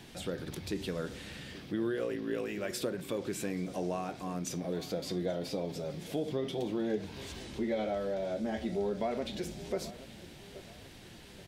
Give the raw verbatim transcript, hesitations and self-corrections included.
This record in particular, we really, really like started focusing a lot on some other stuff. So we got ourselves a full Pro Tools rig. We got our uh, Mackie board. Bought a bunch of just.